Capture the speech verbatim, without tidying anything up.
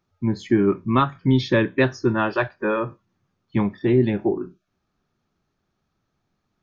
Monsieur Marc Michel Personnages acteurs qui ont créé les rôles.